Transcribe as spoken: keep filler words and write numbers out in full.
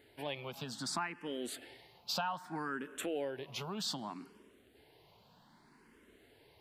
with his disciples southward toward Jerusalem.